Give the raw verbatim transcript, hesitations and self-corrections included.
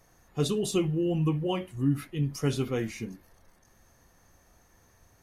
has also warned the White Roof in preservation.